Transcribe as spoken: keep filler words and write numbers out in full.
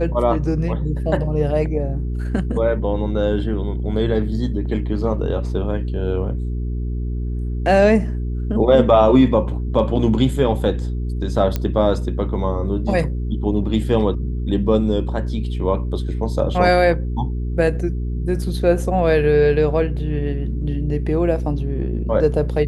toutes les Voilà. données Ouais. défendant les règles. Ouais, bah, on en a, j'ai- on, on a eu la visite de quelques-uns d'ailleurs, c'est vrai que ouais. Ah ouais? Ouais, bah oui, bah pour, pas pour nous briefer en fait. C'était ça, c'était pas, c'était pas comme un audit, Ouais, pour nous briefer en mode les bonnes pratiques, tu vois, parce que je pense que ça a ouais, changé. ouais. Bah, de, de toute façon, ouais, le, le rôle du, du D P O, là, enfin, du Ouais. Data